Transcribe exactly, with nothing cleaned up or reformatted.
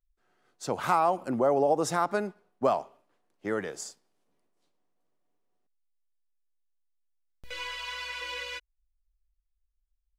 So how and where will all this happen? Well, here it is.